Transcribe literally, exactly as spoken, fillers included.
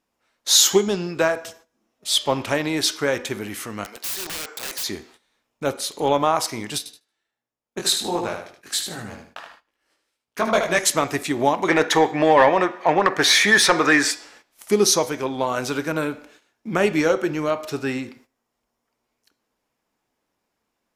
Swim in that spontaneous creativity for a moment. See where it takes you. That's all I'm asking you. Just explore that. Experiment. Come back next month if you want. We're going to talk more. I want to, I want to pursue some of these philosophical lines that are going to maybe open you up to the